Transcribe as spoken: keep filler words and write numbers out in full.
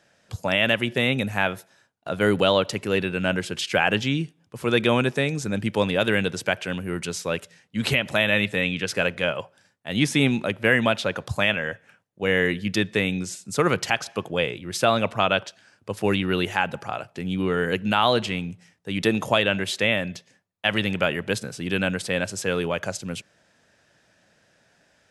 plan everything and have a very well articulated and understood strategy before they go into things. And then people on the other end of the spectrum who are just like, you can't plan anything, you just got to go. And you seem like very much like a planner where you did things in sort of a textbook way. You were selling a product before you really had the product, and you were acknowledging that you didn't quite understand everything about your business. So you didn't understand necessarily why customers